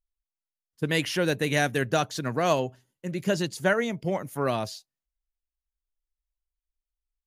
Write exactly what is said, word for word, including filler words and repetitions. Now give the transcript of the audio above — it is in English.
to make sure that they have their ducks in a row. And because it's very important for us